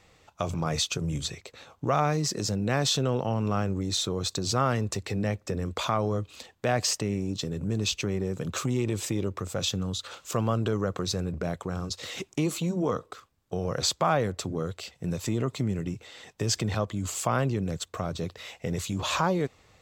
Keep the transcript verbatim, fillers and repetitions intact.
of Maestro Music. Rise is a national online resource designed to connect and empower backstage and administrative and creative theater professionals from underrepresented backgrounds. If you work or aspire to work in the theater community, this can help you find your next project. And if you hire